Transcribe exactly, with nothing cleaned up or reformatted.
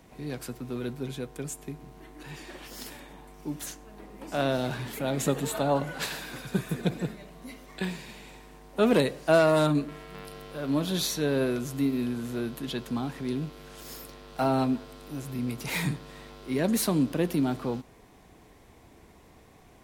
Jak sa to dobre držia prsty. Ups. Uh, práve sa to stalo. Dobre. Um, môžeš uh, zdy, z, že tmá chvíľu a zdýmiť. Ja by som predtým, ako